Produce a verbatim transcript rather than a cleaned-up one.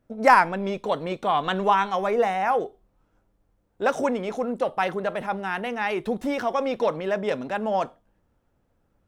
ทุกอย่างมันมีกฎมีกรอบมันวางเอาไว้แล้วแล้วคุณอย่างนี้คุณจบไปคุณจะไปทำงานได้ไงทุกที่เขาก็มีกฎมีระเบียบเหมือนกันหมด